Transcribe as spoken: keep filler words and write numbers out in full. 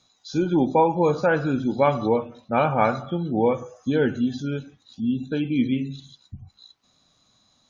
此组包括赛事主办国南韩、中国、吉尔吉斯及菲律宾。